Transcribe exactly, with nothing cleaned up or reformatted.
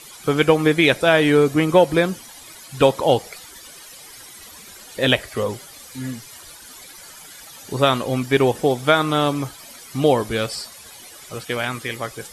För de vi vet är ju Green Goblin, Doc Ock, Electro. Mm. Och sen om vi då får Venom, Morbius. Det ska vara en till faktiskt.